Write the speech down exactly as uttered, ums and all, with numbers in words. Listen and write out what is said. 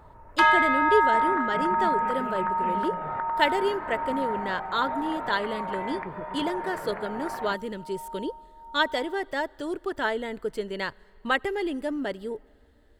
ఇక్కడ నుండి వారు మరింత ఉత్తరం వైపుకు వెళ్లి, కడరేం ప్రక్కనే ఉన్న ఆగ్నేయ థాయిలాండ్లోని ఇలంకాసోకమ్ను స్వాధీనం చేసుకుని, ఆ తరువాత తూర్పు థాయిలాండ్కు చెందిన మఠమలింగం మరియు